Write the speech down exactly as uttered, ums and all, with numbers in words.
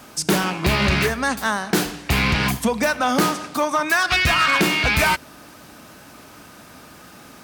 God gonna get me high. Forget the humps, cause I never die. I got